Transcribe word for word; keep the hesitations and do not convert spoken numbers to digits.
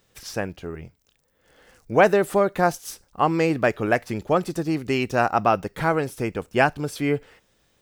century. Weather forecasts are made by collecting quantitative data about the current state of the atmosphere